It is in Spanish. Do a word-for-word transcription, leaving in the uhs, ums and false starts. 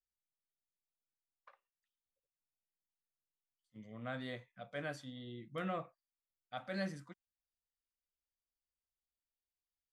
Como nadie, apenas si, bueno, apenas si escucho